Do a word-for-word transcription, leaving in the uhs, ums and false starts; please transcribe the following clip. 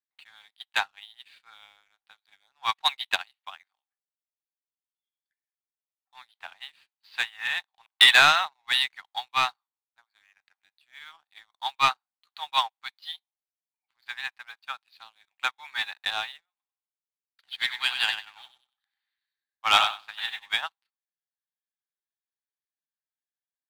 Que Guitar Riff, heu, le Tap de Even. On va prendre Guitar Riff par exemple. On prend Guitar Riff, ça y est. On... Et là, vous voyez qu'en bas, là vous avez la tablature, et en bas, tout en bas en petit, vous avez la tablature à télécharger. Donc la boum, elle, elle arrive. Je vais l'ouvrir directement. Voilà, ça y est, elle est ouverte.